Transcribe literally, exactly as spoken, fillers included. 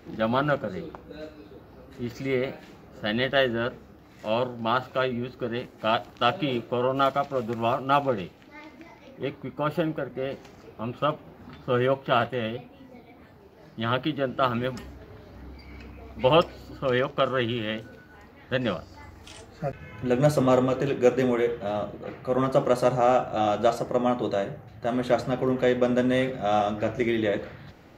जमा न करें, इसलिए सैनिटाइज़र और मास्क का यूज़ करें ताकि कोरोना का प्रादुर्भाव ना बढ़े। एक प्रिकॉशन करके हम सब सहयोग चाहते हैं। यहाँ की जनता हमें बहुत सहयोग कर रही है। धन्यवाद। लग्न समारंभातील गर्दीमुळे कोरोनाचा प्रसार हा जास्त प्रमाणात होत आहे, त्यामुळे शासनाकडून काही बंधने घातली गेलेली आहेत।